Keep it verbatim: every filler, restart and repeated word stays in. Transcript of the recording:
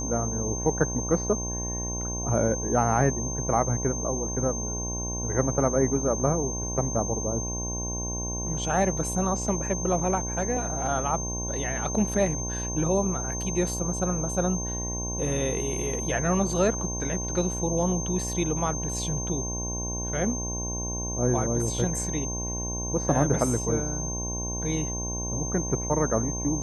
يعني وفكك من القصه. ه- يعني عادي ممكن تلعبها كده من الاول كده، من من غير ما تلعب اي جزء قبلها، وتستمتع برضه عادي. مش عارف، بس انا اصلا بحب لو هلعب حاجه العب يعني اكون فاهم اللي هو م- اكيد يا اسطى مثلا مثلا آه، يعني انا وانا صغير كنت لعبت جاد اوف وور واحد و اتنين و تلاتة اللي هم على البلاي ستيشن اتنين، فاهم، وعلى ايوه البلاي ايوه ستيشن فاكر. تلاتة. بص انا آه، عندي حل بس كويس. آه، ايه؟ ممكن تتفرج على اليوتيوب